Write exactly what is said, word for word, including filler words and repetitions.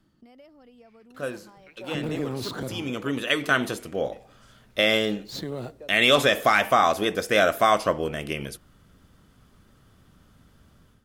Because, again, they were triple teaming him pretty much every time he touched the ball. And and he also had five fouls. We had to stay out of foul trouble in that game as well.